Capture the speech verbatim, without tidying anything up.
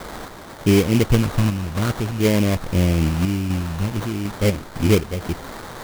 The independent fundamental markers going off, and you, what was it? Oh, you heard it back there.